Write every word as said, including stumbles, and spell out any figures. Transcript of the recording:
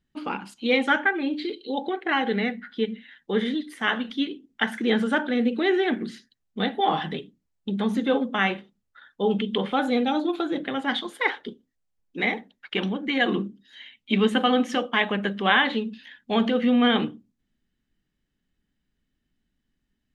faz. E é exatamente o contrário, né? Porque hoje a gente sabe que as crianças aprendem com exemplos, não é com ordem. Então, se vê um pai ou um tutor fazendo, elas vão fazer porque elas acham certo, né? Porque é modelo. E você falando do seu pai com a tatuagem, ontem eu vi uma,